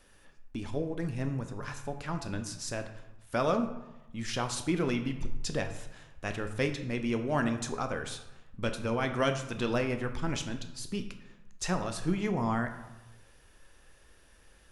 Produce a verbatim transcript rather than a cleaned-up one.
beholding him with wrathful countenance, said, Fellow, you shall speedily be put to death, that your fate may be a warning to others. But though I grudge the delay of your punishment, speak, tell us who you are.